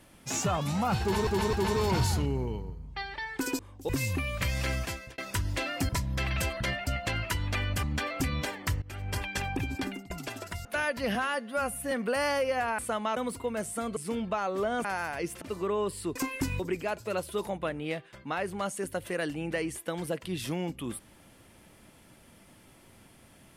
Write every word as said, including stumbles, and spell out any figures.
Mato Grosso. Tarde Rádio Assembleia. Estamos começando um balanço Mato Grosso. Obrigado pela sua companhia. Mais uma sexta-feira linda e estamos aqui juntos.